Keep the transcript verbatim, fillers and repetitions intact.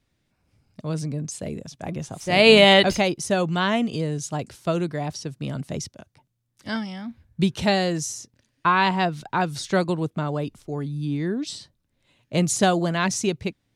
I wasn't going to say this, but I guess I'll say, say it. it. Okay, so mine is like photographs of me on Facebook. Oh, yeah? Because I have, I've struggled with my weight for years. And so when I see a pic,